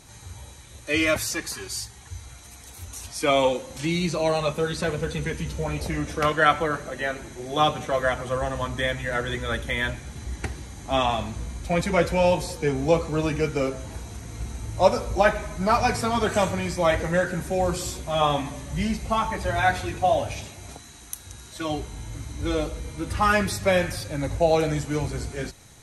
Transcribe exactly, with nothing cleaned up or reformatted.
A F sixes. So these are on the thirty-seven, thirteen fifty, twenty-two Trail Grappler. Again, love the Trail Grapplers. I run them on damn near everything that I can. Um, twenty-two by twelves, they look really good. The other, like, not like some other companies like American Force, um, these pockets are actually polished. So the, the time spent and the quality on these wheels is, is